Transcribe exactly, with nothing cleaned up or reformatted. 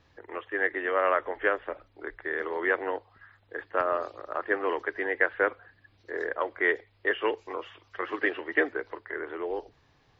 nos tiene que llevar a la confianza de que el gobierno está haciendo lo que tiene que hacer, eh, aunque eso nos resulte insuficiente, porque desde luego